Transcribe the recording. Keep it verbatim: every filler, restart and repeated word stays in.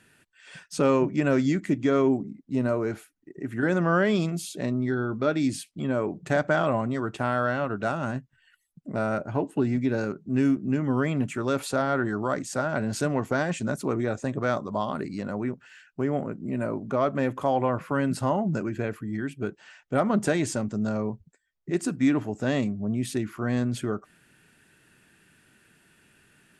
So, you know, you could go, you know, if, if you're in the Marines and your buddies, you know, tap out on you, retire out or die, uh, hopefully you get a new, new Marine at your left side or your right side in a similar fashion. That's the way we got to think about the body. You know, we, we won't, you know, God may have called our friends home that we've had for years, but, but I'm going to tell you something though. It's a beautiful thing when you see friends who are